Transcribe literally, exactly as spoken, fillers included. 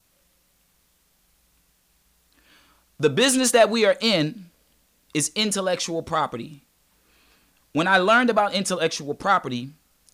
The business that we are in is intellectual property. When I learned about intellectual property,